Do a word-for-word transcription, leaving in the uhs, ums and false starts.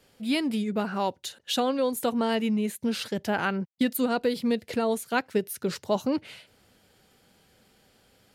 Gehen die überhaupt? Schauen wir uns doch mal die nächsten Schritte an. Hierzu habe ich mit Klaus Rackwitz gesprochen.